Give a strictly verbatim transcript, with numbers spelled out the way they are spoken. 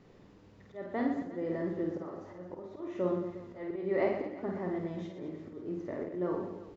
Japan's surveillance results have also shown that radioactive contamination in food is very low.